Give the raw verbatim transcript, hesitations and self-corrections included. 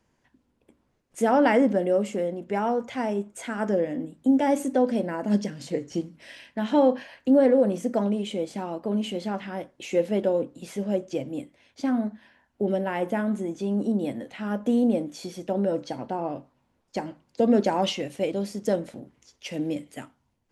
只要来日本留学，你不要太差的人，应该是都可以拿到奖学金。然后，因为如果你是公立学校，公立学校它学费都也是会减免。像我们来这样子已经一年了，他第一年其实都没有缴到奖，都没有缴到学费，都是政府全免这样。